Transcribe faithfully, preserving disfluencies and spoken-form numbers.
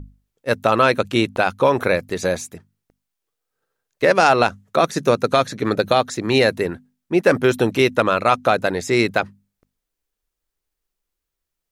että on aika kiittää konkreettisesti. Keväällä kaksituhattakaksikymmentäkaksi mietin, miten pystyn kiittämään rakkaitani siitä,